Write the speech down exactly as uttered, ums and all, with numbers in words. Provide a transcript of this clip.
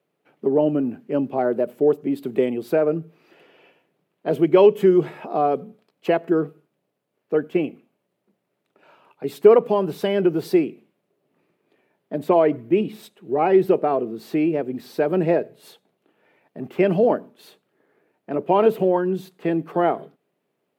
the Roman Empire, that fourth beast of Daniel seven. As we go to uh, chapter thirteen. I stood upon the sand of the sea and saw a beast rise up out of the sea, having seven heads and ten horns, and upon his horns ten crowns.